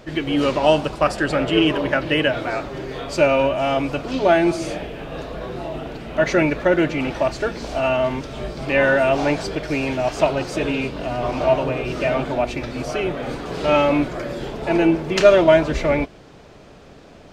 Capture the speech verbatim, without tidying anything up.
view of all of the clusters on Genie that we have data about. So um, the blue lines are showing the proto-Genie cluster. Um, they're uh, links between uh, Salt Lake City um, all the way down to Washington, D C Um, and then these other lines are showing